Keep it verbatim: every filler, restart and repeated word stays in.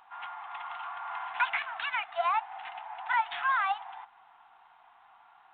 I couldn't get her, Dad, but I tried.